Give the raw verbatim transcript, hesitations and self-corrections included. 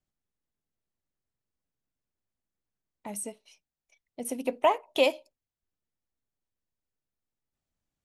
Aí você, aí você fica, pra quê?